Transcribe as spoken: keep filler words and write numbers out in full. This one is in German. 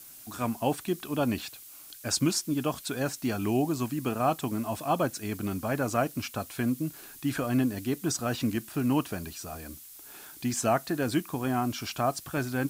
Programm aufgibt oder nicht. Es müssten jedoch zuerst Dialoge sowie Beratungen auf Arbeitsebenen beider Seiten stattfinden, die für einen ergebnisreichen Gipfel notwendig seien. Dies sagte der südkoreanische Staatspräsident